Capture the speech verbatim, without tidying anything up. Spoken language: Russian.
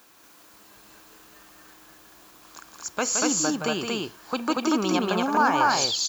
Спасибо, ты, хоть бы ты меня понимаешь.